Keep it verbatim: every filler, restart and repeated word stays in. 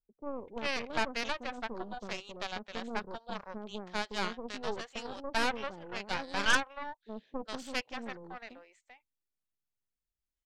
que la tela ya está como feíta, la tela está como rotita ya, que no sé si botarlo, si regalarlo, no sé qué hacer con él, ¿oíste?